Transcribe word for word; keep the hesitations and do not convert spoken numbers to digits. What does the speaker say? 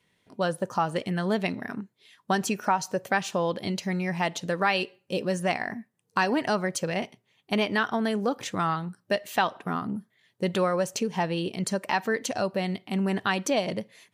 was the closet in the living room. Once you crossed the threshold and turned your head to the right, it was there. I went over to it, and it not only looked wrong, but felt wrong. The door was too heavy and took effort to open, and when I did,